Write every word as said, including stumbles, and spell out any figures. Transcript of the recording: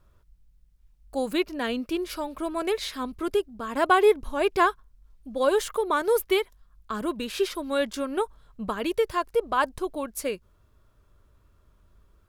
Covid nineteen সংক্রমণের সাম্প্রতিক বাড়াবাড়ির ভয়টা বয়স্ক মানুষদের আরও বেশি সময়ের জন্য বাড়িতে থাকতে বাধ্য করছে।